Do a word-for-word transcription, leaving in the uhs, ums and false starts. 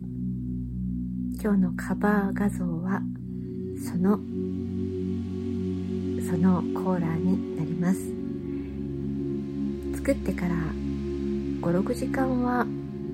今日のカバー画像はそのそのコーラになります。作ってからご、ろくじかんは